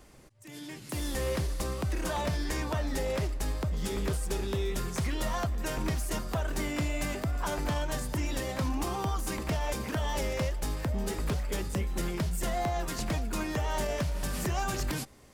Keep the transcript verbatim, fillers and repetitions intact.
Ее сверлили взглядами все парни. Она на стиле, музыка играет. Не подходи к ней, девочка гуляет. Девочка